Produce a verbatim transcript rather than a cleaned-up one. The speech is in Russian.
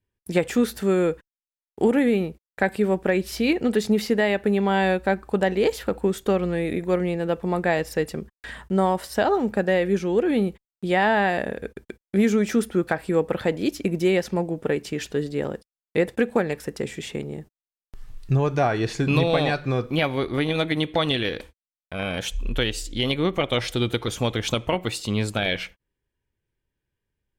Я чувствую уровень, как его пройти. Ну, то есть не всегда я понимаю, как, куда лезть, в какую сторону, и Егор мне иногда помогает с этим. Но в целом, когда я вижу уровень, я вижу и чувствую, как его проходить, и где я смогу пройти, что сделать. И это прикольное, кстати, ощущение. Ну да, если Но... непонятно... Не, вы, вы немного не поняли. Э, что, то есть я не говорю про то, что ты такой смотришь на пропасть и не знаешь,